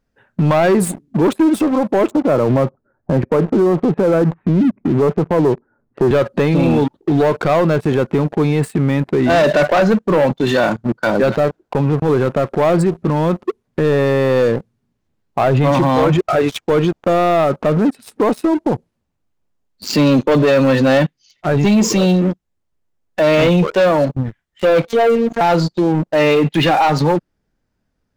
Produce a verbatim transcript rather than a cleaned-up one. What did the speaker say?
Mas gostei da sua proposta, cara. Uma, a gente pode fazer uma sociedade sim, igual você falou. Você já tem o, o local, né? Você já tem um conhecimento aí. É, tá quase pronto já, no caso. Já tá, como você falou, já tá quase pronto. É, a gente uhum. pode a gente pode tá, tá vendo essa situação, pô. Sim, podemos, né? Sim, sim. É, então, é que aí, caso tu, é, tu já as roupas